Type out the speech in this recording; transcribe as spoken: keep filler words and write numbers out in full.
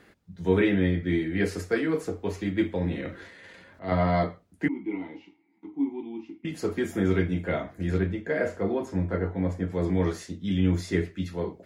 Во время еды вес остается, после еды полнею. А ты выбираешь, какую воду лучше пить, соответственно, из родника. Из родника, из колодца, но так как у нас нет возможности или не у всех пить